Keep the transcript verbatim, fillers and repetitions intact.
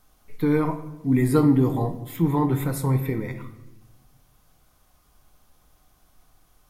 Secteur où les hommes de rang, souvent de façon éphémère